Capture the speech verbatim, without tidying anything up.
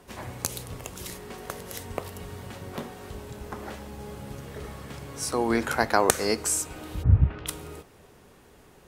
So we'll crack our eggs.